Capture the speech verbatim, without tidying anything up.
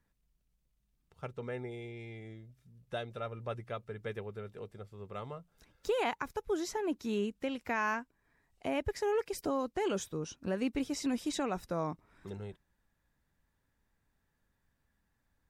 χαρτωμένη time travel, body cup, περιπέτεια, ό,τι είναι αυτό το πράγμα. Και αυτά που ζήσαν εκεί τελικά έπαιξε ρόλο και στο τέλος τους. Δηλαδή υπήρχε συνοχή σε όλο αυτό. Εννοείται.